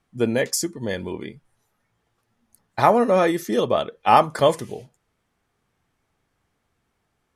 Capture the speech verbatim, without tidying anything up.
the next Superman movie. I want to know how you feel about it. I'm comfortable.